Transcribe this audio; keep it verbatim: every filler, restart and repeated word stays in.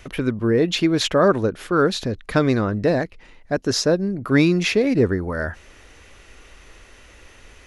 Up to the bridge, he was startled at first, at coming on deck, at the sudden green shade everywhere.